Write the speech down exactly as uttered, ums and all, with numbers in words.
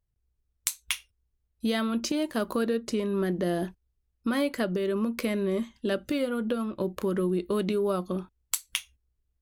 Yamo tye ka kodo tin mada, ma i kabedo mukene lapiro dong opoto wi odi woko.